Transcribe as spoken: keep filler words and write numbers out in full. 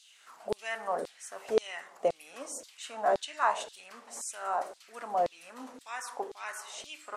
guvernul să fie demis și în același timp să urmărim pas cu pas și